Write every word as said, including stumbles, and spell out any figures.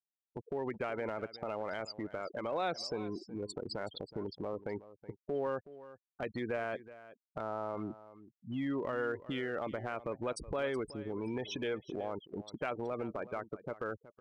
Before we dive in, I have a ton I want to ask you about M L S and U S Men's National Team and some other things. Before I do that, um, you are here on behalf of Let's Play, which is an initiative launched in two thousand eleven by Doctor Pepper